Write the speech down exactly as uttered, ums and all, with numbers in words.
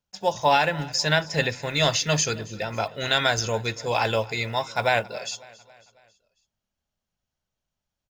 با خواهر محسنم تلفنی آشنا شده بودم و اونم از رابطه و علاقه ما خبر داشت.